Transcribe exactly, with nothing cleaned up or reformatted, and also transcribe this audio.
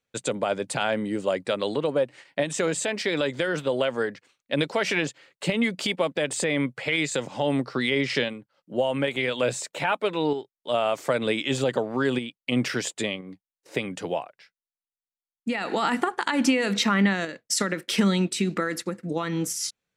system by the time you've like done a little bit. And so essentially like there's the leverage. And the question is, can you keep up that same pace of home creation while making it less capital uh, friendly is like a really interesting thing to watch. Yeah, well, I thought the idea of China sort of killing two birds with one